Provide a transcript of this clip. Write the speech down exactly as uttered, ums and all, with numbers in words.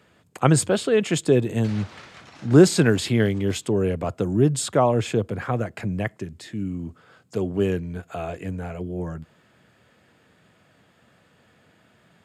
I'm especially interested in listeners hearing your story about the Ridge Scholarship and how that connected to the win uh, in that award.